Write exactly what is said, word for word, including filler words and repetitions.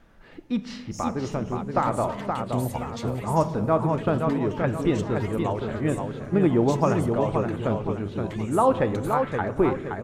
一起把这个算术炸到大到黄色，然后等到这个算术有开始变色就捞起来，因为那个油温后来油温后来算术就是你捞起来以后它还会